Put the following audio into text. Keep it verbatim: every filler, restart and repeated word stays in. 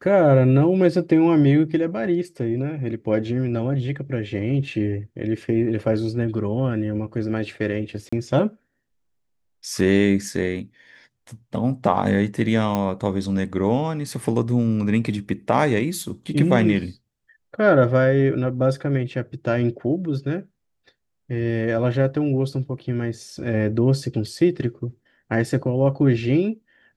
Cara, não, mas eu tenho um amigo que ele é barista aí, né? Ele pode me dar uma dica pra gente. Ele fez, ele faz uns Negroni, uma coisa mais diferente assim, sabe? Sei, sei. Então tá, e aí teria ó, talvez um Negroni. Você falou de um drink de pitaia, é isso? O que que vai nele? Isso. Cara, vai na- basicamente a pitaia em cubos, né? É, ela já tem um gosto um pouquinho mais é, doce com cítrico. Aí você coloca o gin,